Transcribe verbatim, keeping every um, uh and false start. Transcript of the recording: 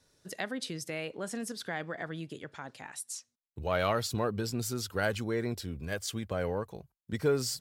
It's every Tuesday. Listen and subscribe wherever you get your podcasts. Why are smart businesses graduating to NetSuite by Oracle? Because